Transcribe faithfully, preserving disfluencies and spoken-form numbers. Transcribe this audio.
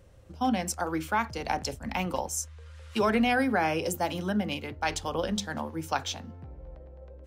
Components are refracted at different angles. The ordinary ray is then eliminated by total internal reflection.